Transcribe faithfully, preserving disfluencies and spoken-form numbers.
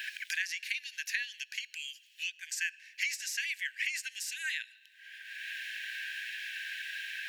But as he came into town, the people looked and said, he's the Savior, he's the Messiah.